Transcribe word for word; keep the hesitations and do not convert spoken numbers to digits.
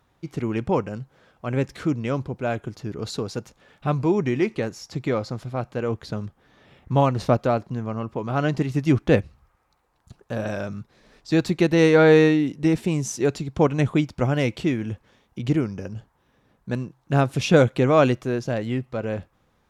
jätterolig podden. Och han är väldigt kunnig om populärkultur och så. Så att han borde ju lyckas, tycker jag, som författare och som manusförfattare och allt nu vad han håller på. Men han har inte riktigt gjort det. Um, så jag tycker att det, jag, det finns, jag tycker podden är skitbra. Han är kul i grunden. Men när han försöker vara lite så här djupare